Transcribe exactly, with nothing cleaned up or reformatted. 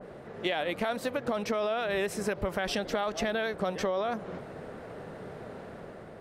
Yeah, it comes with a controller. This is a professional twelve channel controller.